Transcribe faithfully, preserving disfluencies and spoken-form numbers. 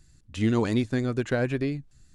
Do you know anything of the tragedy?